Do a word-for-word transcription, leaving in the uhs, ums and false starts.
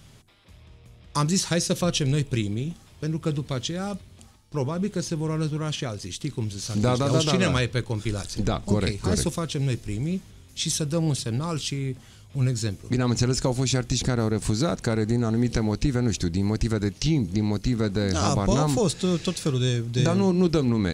am zis hai să facem noi primii, pentru că după aceea probabil că se vor alătura și alții. Știi cum se da, da, da, cine da, da. mai e pe compilație? Da, corect, okay, hai corect. să o facem noi primii și să dăm un semnal și un exemplu. Bine, am înțeles că au fost și artiști care au refuzat, care din anumite motive, nu știu, din motive de timp, din motive de da, habar n-am. Au fost tot felul de... de... Dar nu, nu dăm nume.